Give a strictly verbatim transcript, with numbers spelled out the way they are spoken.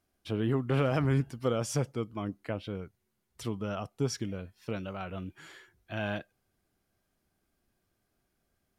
Så det gjorde det, men inte på det sättet man kanske trodde att det skulle förändra världen. Eh,